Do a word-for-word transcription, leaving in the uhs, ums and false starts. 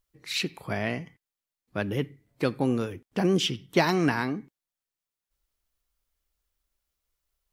sức khỏe và để cho con người tránh sự chán nản.